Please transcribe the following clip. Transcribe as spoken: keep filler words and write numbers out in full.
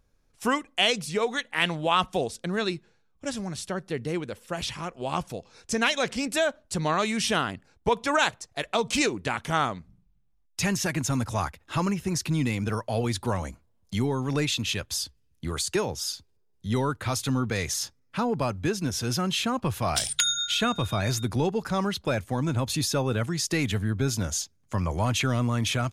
Fruit, eggs, yogurt, and waffles. And really, who doesn't want to start their day with a fresh, hot waffle? Tonight, La Quinta, tomorrow you shine. Book direct at L Q dot com. Ten seconds on the clock. How many things can you name that are always growing? Your relationships, your skills, your customer base. How about businesses on Shopify? Shopify is the global commerce platform that helps you sell at every stage of your business. From the launch your online shop